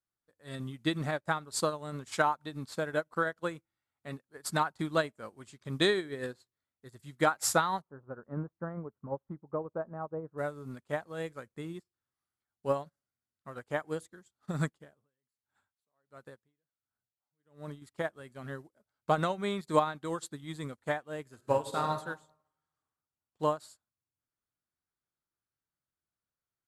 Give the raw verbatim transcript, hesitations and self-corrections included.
and you didn't have time to settle in, the shop didn't set it up correctly, and it's not too late though. What you can do is, is if you've got silencers that are in the string, which most people go with that nowadays rather than the cat legs like these, well, or the cat whiskers, the cat legs. Sorry about that, Peter. We don't want to use cat legs on here. By no means do I endorse the using of cat legs as bow silencers. Plus,